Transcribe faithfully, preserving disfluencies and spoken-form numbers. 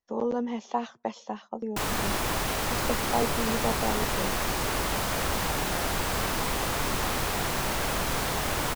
Ddwl ymhellach bellach oddi wrthi, ysbytai byd o Belgio.